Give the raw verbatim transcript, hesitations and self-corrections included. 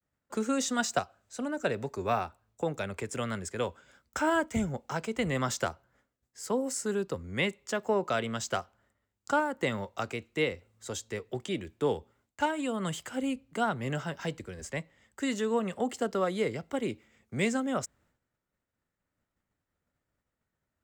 工夫しました。その中で僕は今回の結論なんですけど、カーテンを開けて寝ました。そうするとめっちゃ効果ありました。カーテンを開けて、そして起きると太陽の光が目に入ってくるんですね。くじじゅうごふんに起きたとはいえ、やっぱり目覚めは